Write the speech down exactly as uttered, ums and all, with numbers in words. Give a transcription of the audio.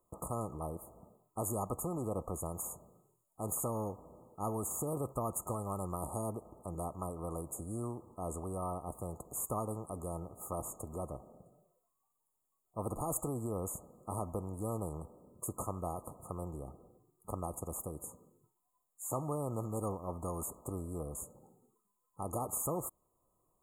the current life as the opportunity that it presents. And so I will share the thoughts going on in my head, and that might relate to you as we are, I think, starting again fresh together. Over the past three years, I have been yearning to come back from India, come back to the States. Somewhere in the middle of those three years, I got so